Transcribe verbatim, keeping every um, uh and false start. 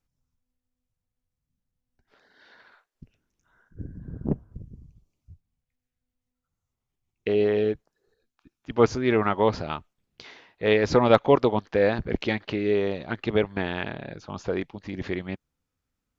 E ti posso dire una cosa, eh, sono d'accordo con te perché anche, anche per me sono stati punti di riferimento